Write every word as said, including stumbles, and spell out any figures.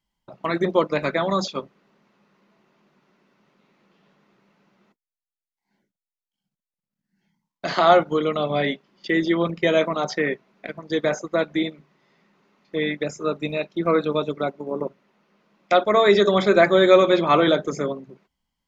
অনেকদিন পর দেখা, কেমন আছো? আর বইলো না ভাই, সেই জীবন কি আর এখন আছে? এখন যে ব্যস্ততার দিন, সেই ব্যস্ততার দিনে আর কিভাবে যোগাযোগ রাখবো বলো। তারপরেও এই যে তোমার সাথে দেখা হয়ে গেল, বেশ ভালোই লাগতেছে বন্ধু।